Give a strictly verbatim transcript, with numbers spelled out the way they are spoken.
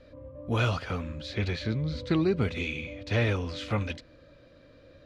Welcome, citizens, to Liberty, Tales from the